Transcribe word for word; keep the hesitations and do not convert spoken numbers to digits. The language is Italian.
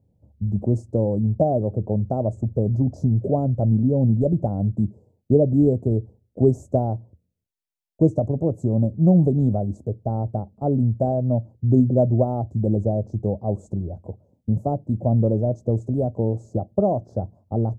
di questo impero che contava su per giù cinquanta milioni di abitanti, era dire che questa, questa proporzione non veniva rispettata all'interno dei graduati dell'esercito austriaco. Infatti, quando l'esercito austriaco si approccia alla